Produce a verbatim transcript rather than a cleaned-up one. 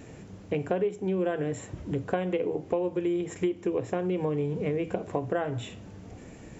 encourage new runners, the kind that would probably sleep through a Sunday morning and wake up for brunch.